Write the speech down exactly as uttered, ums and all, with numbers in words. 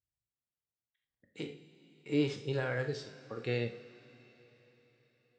Y, y, y la verdad que sí, porque